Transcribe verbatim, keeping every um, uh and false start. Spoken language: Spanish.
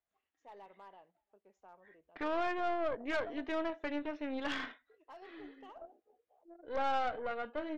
se alarmaran porque estábamos gritando. Claro, yo, yo tengo una experiencia similar. A ver, ¿cuenta? La, la gata de